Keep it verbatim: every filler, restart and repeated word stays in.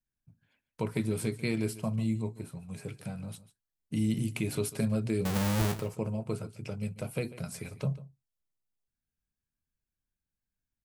porque yo sé que él es tu amigo, que son muy cercanos y, y que esos temas de una u otra forma, pues a ti también te afectan, ¿cierto?